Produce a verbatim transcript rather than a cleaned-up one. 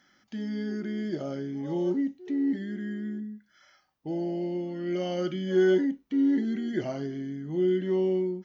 diri ai oi diri o la di e diri ai o